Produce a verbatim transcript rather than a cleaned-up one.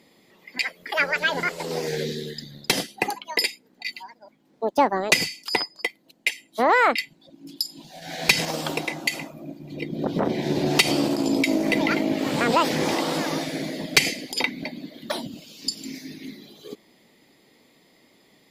Bocor banget. Ah. enam belas.